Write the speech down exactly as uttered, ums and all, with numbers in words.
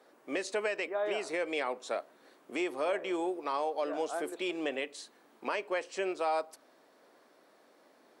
Mister Vaidik, yeah, please yeah. hear me out, sir. We've heard you now almost yeah, fifteen minutes. My questions are